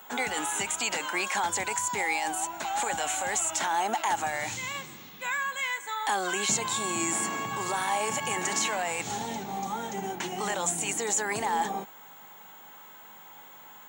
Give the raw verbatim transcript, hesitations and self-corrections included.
one hundred sixty degree concert experience for the first time ever. Alicia Keys, live in Detroit. Little Caesars Arena.